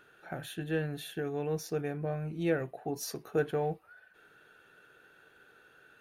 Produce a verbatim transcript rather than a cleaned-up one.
卡什镇是俄罗斯联邦伊尔库茨克州